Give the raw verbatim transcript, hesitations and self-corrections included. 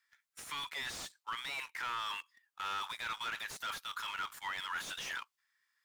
focus, remain calm. Uh, we got a lot of good stuff still coming up for you in the rest of the show.